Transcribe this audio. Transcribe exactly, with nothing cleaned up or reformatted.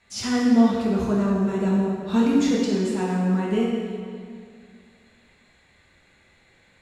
چند ماه که به خودم اومدم و حالیم شد چه به سرم اومده،